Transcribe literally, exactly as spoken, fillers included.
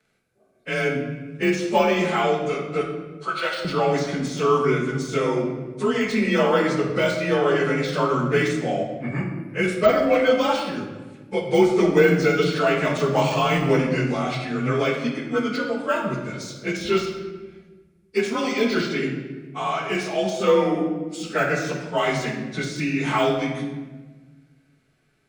And it's funny how the, the projections are always conservative, and so three eighteen E R A is the best E R A of any starter in baseball, mm-hmm. and it's better than what he did last year. But both the wins and the strikeouts are behind what he did last year, and they're like, he could win the Triple Crown with this. It's just, it's really interesting. Uh, it's also, I guess, surprising to see how the